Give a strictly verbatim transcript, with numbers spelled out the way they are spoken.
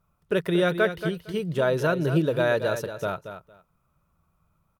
प्रक्रिया का ठीक ठीक जायज़ा नहीं लगाया जा सकता।